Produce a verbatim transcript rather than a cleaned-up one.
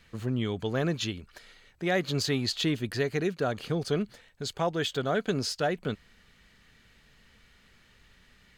of renewable energy. The agency's Chief Executive, Doug Hilton, has published an open statement